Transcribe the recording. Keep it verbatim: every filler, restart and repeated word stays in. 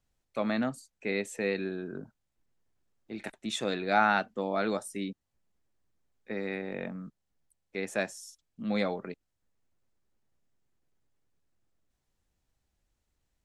o menos, que es el, el Castillo del Gato, algo así. Eh, que esa es muy aburrida.